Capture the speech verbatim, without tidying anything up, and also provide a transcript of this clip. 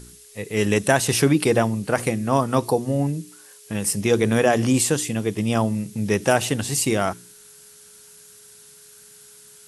el detalle. Yo vi que era un traje no, no común, en el sentido que no era liso, sino que tenía un, un detalle, no sé si a...